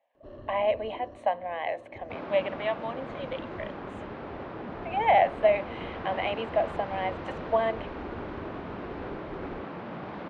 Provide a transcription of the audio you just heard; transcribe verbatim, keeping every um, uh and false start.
I we had sunrise come in. We're going to be on morning T V, friends. Yeah, so um, Amy's got sunrise, just one